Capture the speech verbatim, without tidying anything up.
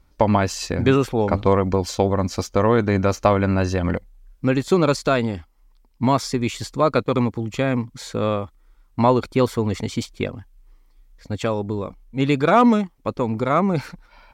по массе, безусловно, который был собран с астероида и доставлен на Землю. Налицо нарастание массы вещества, которое мы получаем с малых тел Солнечной системы. Сначала было миллиграммы, потом граммы.